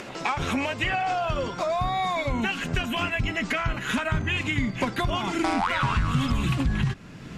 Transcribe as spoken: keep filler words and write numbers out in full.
احمدیو تخت زوانه کی کار خرابېږي